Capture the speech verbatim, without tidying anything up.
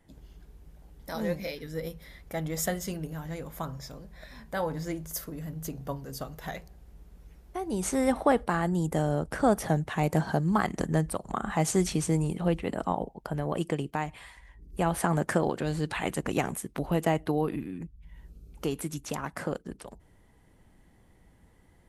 然后就可以就是哎、嗯，感觉身心灵好像有放松，但我就是一直处于很紧绷的状态。那你是会把你的课程排得很满的那种吗？还是其实你会觉得哦，可能我一个礼拜要上的课我就是排这个样子，不会再多余给自己加课这种？